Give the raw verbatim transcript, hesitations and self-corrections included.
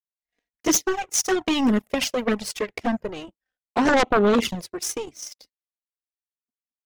Despite still being an officially registered company, all operations were ceased.